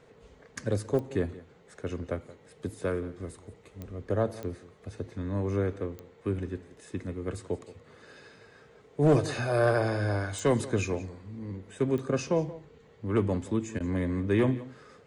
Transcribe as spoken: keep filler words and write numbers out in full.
раскопки, скажем так, специальные раскопки, операцию спасательную, но уже это выглядит действительно как раскопки. Вот, что вам скажу, все будет хорошо, в любом случае, мы им даем